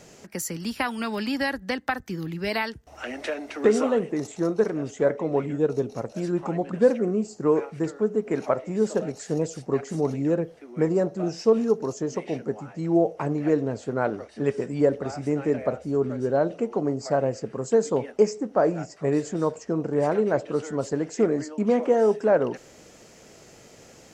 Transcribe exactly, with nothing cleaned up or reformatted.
que se elija un nuevo líder del Partido Liberal. Tengo la intención de renunciar como líder del partido y como primer ministro después de que el partido seleccione a su próximo líder mediante un sólido proceso competitivo a nivel nacional. Le pedí al presidente del Partido Liberal que comenzara ese proceso. Este país merece una opción real en las próximas elecciones y me ha quedado claro.